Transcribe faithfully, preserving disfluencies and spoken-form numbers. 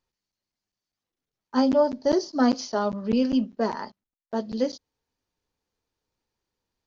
I know this might sound really bad, but listen.